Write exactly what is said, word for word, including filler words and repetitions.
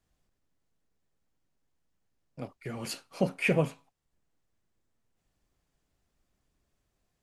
Oh God. Oh God.